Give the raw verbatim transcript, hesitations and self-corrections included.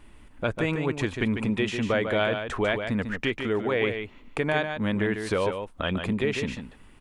A thing which has been conditioned by God to act in a particular way cannot render itself unconditioned.